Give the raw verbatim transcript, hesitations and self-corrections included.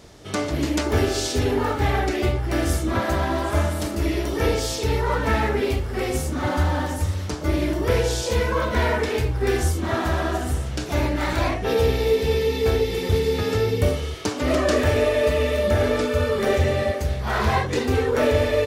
We wish you a Merry Christmas. We wish you a Merry Christmas. We wish you a Merry Christmas and a Happy New Year, New Year, a Happy New Year.